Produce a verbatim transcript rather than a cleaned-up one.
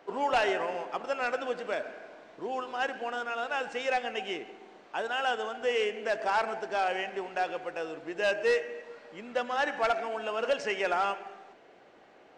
Rule ஆயிரும். அப்படிதான் நடந்து போச்சு. இப்போ ரூல் மாதிரி போனதுனால தானே அது செய்கிறாங்க இன்னைக்கு. அதனால அது வந்து இந்த காரணத்துக்காக வேண்டி உண்டாக்கப்பட்ட ஒரு பிதஅத்து. இந்த மாதிரி பழக்கம் உள்ளவர்கள் செய்யலாம்.